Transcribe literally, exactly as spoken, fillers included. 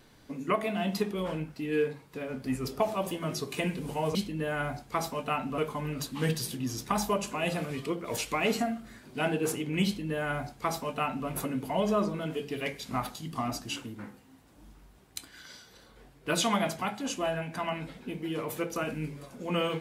und Login eintippe und die, der, dieses Pop-up, wie man es so kennt im Browser, nicht in der Passwortdatenbank kommt, möchtest du dieses Passwort speichern und ich drücke auf Speichern, landet es eben nicht in der Passwortdatenbank von dem Browser, sondern wird direkt nach KeePass geschrieben. Das ist schon mal ganz praktisch, weil dann kann man irgendwie auf Webseiten ohne